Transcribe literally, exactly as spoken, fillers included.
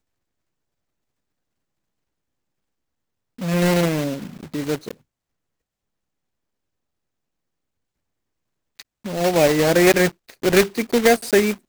हम्म ठीक है। ओ भाई यार, ये ऋत- ऋतिक को क्या सही